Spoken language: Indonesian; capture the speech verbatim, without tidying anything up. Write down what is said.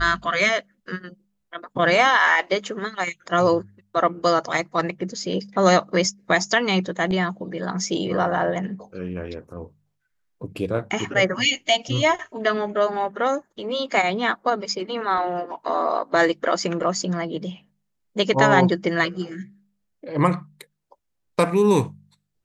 Nah, Korea, hmm, drama Korea ada cuma nggak yang terlalu memorable atau ikonik gitu sih. Kalau West Western ya itu tadi yang aku bilang si La La Land. Eh, iya, iya, tahu. Kukira Eh, kita, by the way, thank you hmm, ya udah ngobrol-ngobrol. Ini kayaknya aku habis ini mau eh, balik browsing-browsing lagi deh. Jadi kita oh, lanjutin lagi ya. emang tar dulu.